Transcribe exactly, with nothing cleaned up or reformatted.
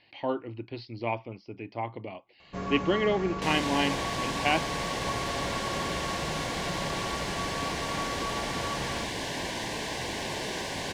part of the Pistons offense that they talk about. They bring it over the timeline and pass.